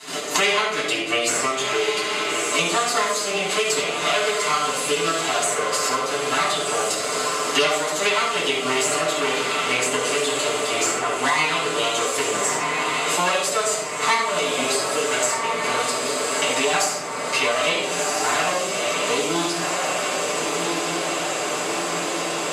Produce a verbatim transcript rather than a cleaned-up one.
three hundred degrees centigrade. In terms of singing heating, every type of filament has a certain melting point. Therefore, three hundred degrees centigrade makes the printing cavities a wide range of filaments. For instance, commonly used filaments include A B S, P L A, nylon, and A B S.